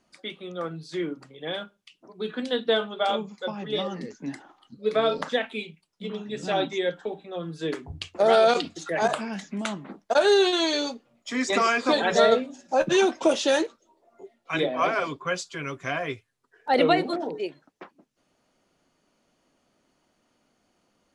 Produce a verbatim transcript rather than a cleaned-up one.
speaking on Zoom, you know? We couldn't have done without uh, without Jackie giving this idea of talking on Zoom. Uh, uh, Mum. Oh, cheers, guys. I have a question. I have a question, okay. Ano ba yung